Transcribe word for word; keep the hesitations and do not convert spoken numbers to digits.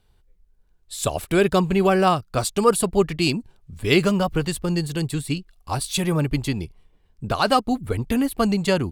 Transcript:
Software company వాళ్ళ customer support team వేగంగా ప్రతిస్పందించడం చూసి ఆశ్చర్యమనిపించింది. దాదాపు వెంటనే స్పందించారు!